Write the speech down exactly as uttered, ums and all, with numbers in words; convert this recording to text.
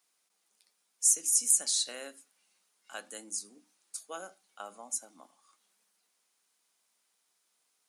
Celle-ci s'achève à Denzhou, trois avant sa mort.